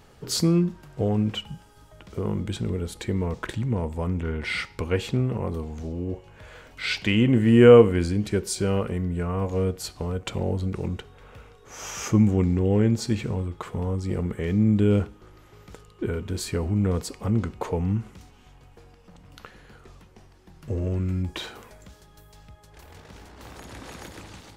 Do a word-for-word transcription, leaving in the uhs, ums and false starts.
Und äh, ein bisschen über das Thema Klimawandel sprechen. Also wo stehen wir? Wir sind jetzt ja im Jahre zweitausendfünfundneunzig, also quasi am Ende äh, des Jahrhunderts angekommen. Und